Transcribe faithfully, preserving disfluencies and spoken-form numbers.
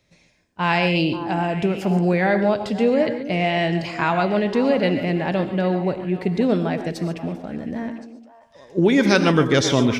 I uh, do it from where I want to do it and how I want to do it, and, and I don't know what you could do in life that's much more fun than that. We have had a number of guests on the